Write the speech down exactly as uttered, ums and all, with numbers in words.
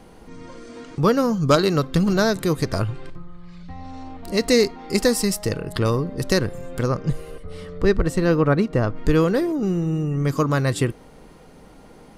Bueno, vale, no tengo nada que objetar. Este, esta es Esther, Cloud. Esther, perdón. Puede parecer algo rarita, pero no hay un mejor manager